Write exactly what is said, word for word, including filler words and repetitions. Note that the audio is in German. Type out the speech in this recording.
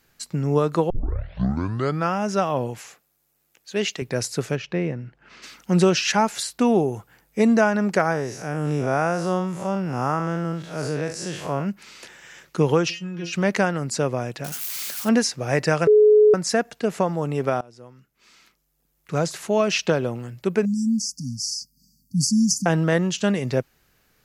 nur Geruch in der Nase auf. Es ist wichtig, das zu verstehen. Und so schaffst du in deinem Geist ein Universum von Namen und also letztlich von Gerüchen, Geschmäckern und so weiter. Und des Weiteren Konzepte vom Universum. Du hast Vorstellungen, du benimmst es. Du siehst einen Menschen und interpretierst.